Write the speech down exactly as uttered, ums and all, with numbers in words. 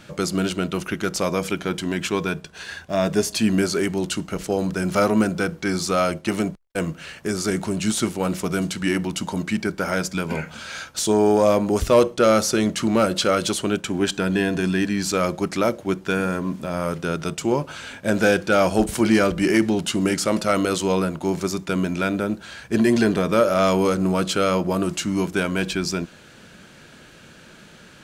As management of Cricket South Africa, to make sure that uh, this team is able to perform, the environment that is uh, given them is a conducive one for them to be able to compete at the highest level. So um, without uh, saying too much, I just wanted to wish Dane and the ladies uh, good luck with the, um, uh, the, the tour, and that uh, hopefully I'll be able to make some time as well and go visit them in London, in England rather, uh, and watch uh, one or two of their matches. And